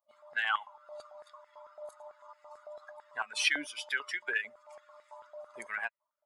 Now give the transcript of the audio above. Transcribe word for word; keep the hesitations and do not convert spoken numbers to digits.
Now, now the shoes are still too big. You're going to have